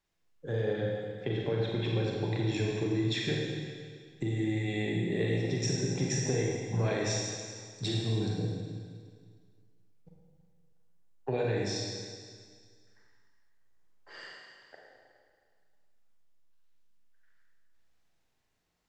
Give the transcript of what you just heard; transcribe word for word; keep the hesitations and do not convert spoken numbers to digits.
Que a gente pode discutir mais um pouquinho de geopolítica. E, e aí, o que que você, o que que você tem mais de dúvida? Ou era isso?